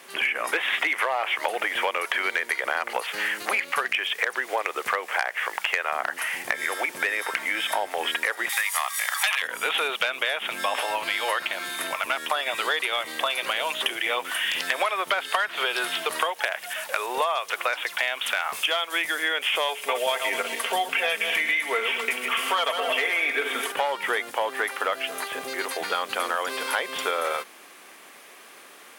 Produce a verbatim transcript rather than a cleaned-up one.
the show. This is Steve Ross from Oldies one oh two in Indianapolis. We've purchased every one of the Pro Packs from Ken-R, and you know we've been able to use almost everything on there. Hi there, this is Ben Bass in Buffalo, New York, and when I'm not playing on the radio, I'm playing in my own studio, and one of the best parts of it is the Pro Pack. I love the classic Pam sound. John Rieger here in South Milwaukee. The Pro Pack C D was incredible. Hey, this is Paul Drake, Paul Drake Productions in beautiful downtown Arlington Heights. Uh,